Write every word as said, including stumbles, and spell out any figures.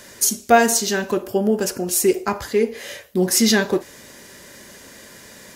Je cite pas si j'ai un code promo parce qu'on le sait après. Donc si j'ai un code